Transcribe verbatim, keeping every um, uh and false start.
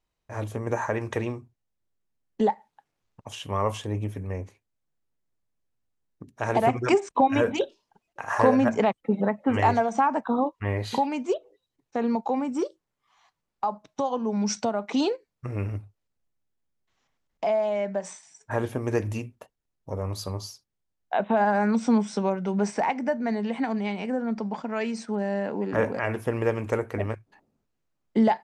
هل الفيلم ده حريم كريم؟ لا. معرفش معرفش ليه يجي في دماغي. هل الفيلم ده ركز، هل... كوميدي. هل... كوميدي، هل... ركز ركز، انا ماشي. بساعدك اهو. ماشي. كوميدي، فيلم كوميدي، ابطاله مشتركين. مم. آه بس. هل الفيلم ده جديد ولا نص نص؟ فنص نص برضو، بس اجدد من اللي احنا قلنا، يعني اجدد من طباخ الرئيس و... وال... هل... و... هل الفيلم ده من ثلاث كلمات؟ لا.